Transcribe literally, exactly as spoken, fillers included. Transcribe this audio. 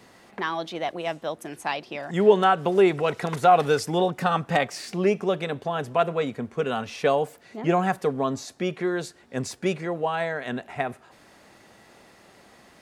Technology that we have built inside here. You will not believe what comes out of this little compact, sleek-looking appliance. By the way, you can put it on a shelf. Yeah. You don't have to run speakers and speaker wire and have